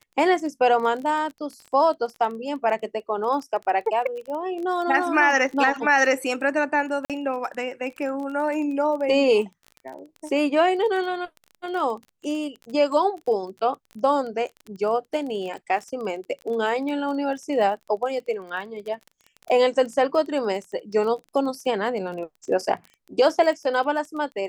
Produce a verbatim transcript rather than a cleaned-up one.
Génesis, pero manda tus fotos también para que te conozca, para que hable. Y yo, ay, no, no, Las no, madres, no. las madres siempre tratando de innovar, de, de que uno innove. Sí, sí, yo, ay, no, no, no, no, no, no. Y llegó un punto donde yo tenía casi mente un año en la universidad, o bueno, yo tenía un año ya. En el tercer cuatrimestre, yo no conocía a nadie en la universidad. O sea, yo seleccionaba las materias